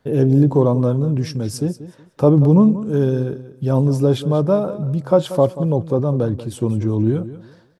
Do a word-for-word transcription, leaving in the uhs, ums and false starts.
evlilik oranlarının düşmesi. Tabii bunun e, yalnızlaşmada birkaç farklı noktadan belki sonucu oluyor.